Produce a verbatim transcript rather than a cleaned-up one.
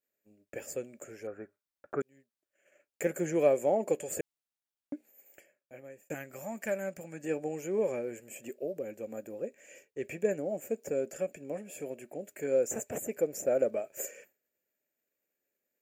une personne que j'avais connue quelques jours avant, quand on s'est... Elle m'avait fait un grand câlin pour me dire bonjour. Je me suis dit, oh, bah, elle doit m'adorer. Et puis, ben non, en fait, euh, très rapidement, je me suis rendu compte que ça se passait comme ça, là-bas.